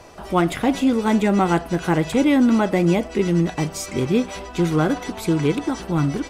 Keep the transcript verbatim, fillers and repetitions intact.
Кубанычка жыйылган жамаатны Кара Чай району маданият бөлүмүнүн артисттери, жырлары, төпсөөлөрү да кубандырып